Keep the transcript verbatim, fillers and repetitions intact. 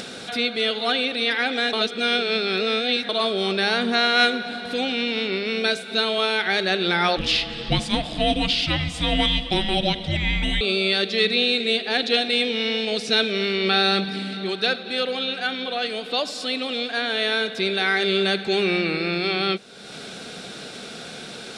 بغير عمد ترونها ثم استوى على العرش وسخر الشمس والقمر كل يجري لأجل مسمى يدبر الأمر يفصل الآيات لعلكم